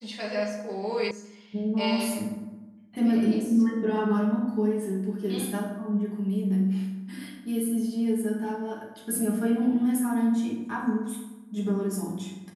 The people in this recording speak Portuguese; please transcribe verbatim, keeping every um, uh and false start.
de fazer as coisas, Nossa, eh, é, mas é isso me isso. lembrou agora uma coisa, porque você estava Hum. falando de comida, e esses dias eu estava tipo assim, eu fui num num restaurante avulso de Belo Horizonte.